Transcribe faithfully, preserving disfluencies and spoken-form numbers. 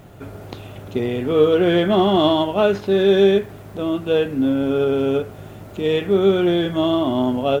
Qu'il voulut m'embrasser, Dondine, qu'il voulut m'embrasser.